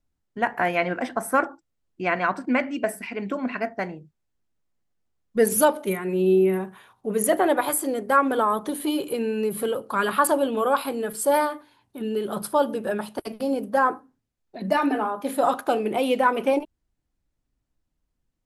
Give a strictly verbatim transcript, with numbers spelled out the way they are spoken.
لا يعني ما بقاش قصرت، يعني عطيت مادي بس حرمتهم من حاجات تانية. بالظبط يعني. وبالذات انا بحس ان الدعم العاطفي ان في ال- على حسب المراحل نفسها، ان الاطفال بيبقى محتاجين الدعم الدعم العاطفي اكتر من اي دعم تاني.